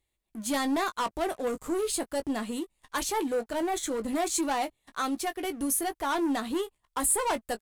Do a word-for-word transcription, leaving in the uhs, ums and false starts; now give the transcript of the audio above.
ज्यांना आपण ओळखूही शकत नाही अशा लोकांना शोधण्याशिवाय आमच्याकडे दुसरं काम नाही असं वाटतं का?